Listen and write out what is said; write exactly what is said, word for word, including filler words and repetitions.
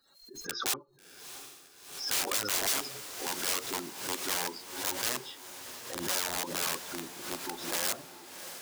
Is this one? So as always, we'll go to Victor's homepage, and then we'll go to Victor's lab.